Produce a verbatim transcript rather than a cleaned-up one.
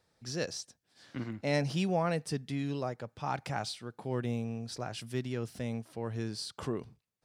exist. Mm-hmm. And he wanted to do like a podcast recording slash video thing for his crew.